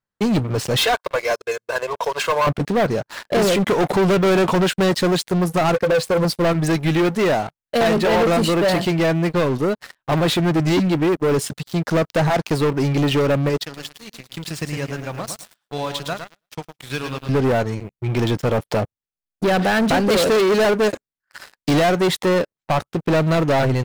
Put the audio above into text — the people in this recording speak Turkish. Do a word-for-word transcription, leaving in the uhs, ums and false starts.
dediğin gibi mesela şey aklıma geldi benim de, hani bu konuşma muhabbeti var ya. Biz evet. çünkü okulda böyle konuşmaya çalıştığımızda arkadaşlarımız falan bize gülüyordu ya. Evet, bence evet oradan işte. doğru çekingenlik oldu. Ama şimdi dediğin gibi böyle speaking club'da herkes orada İngilizce öğrenmeye çalıştığı için kimse seni yadırgamaz. O açıdan çok güzel olabilir yani İngilizce tarafta. Ya bence ben de işte ileride ileride işte farklı planlar dahilinde